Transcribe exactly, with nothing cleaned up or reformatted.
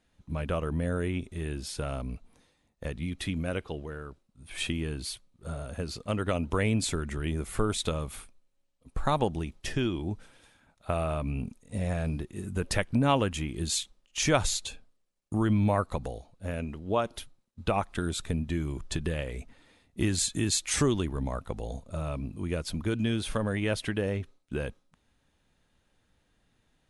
My daughter Mary is um, at U T Medical, where she is uh, has undergone brain surgery, the first of probably two, um, and the technology is just remarkable. And what doctors can do today is is truly remarkable. Um, we got some good news from her yesterday that